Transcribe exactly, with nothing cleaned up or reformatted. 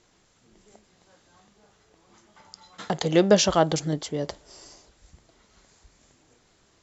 а ты любишь радужный цвет